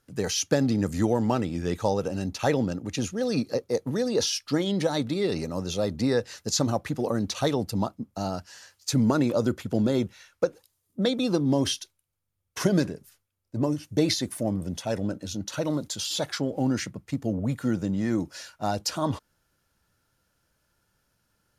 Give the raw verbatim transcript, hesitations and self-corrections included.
their spending of your money. They call it an entitlement, which is really, a, really a strange idea. You know, this idea that somehow people are entitled to uh, to money other people made. But maybe the most primitive, the most basic form of entitlement is entitlement to sexual ownership of people weaker than you. Uh, Tom